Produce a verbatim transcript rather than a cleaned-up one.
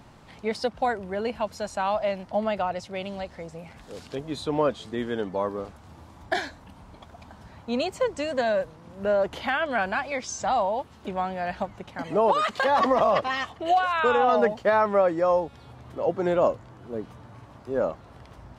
Your support really helps us out, and oh my God, it's raining like crazy. Thank you so much, David and Barbara. You need to do the the camera, not yourself. Yvonne gotta help the camera. No, the camera. Wow. Put it on the camera, yo. Open it up. Like, yeah.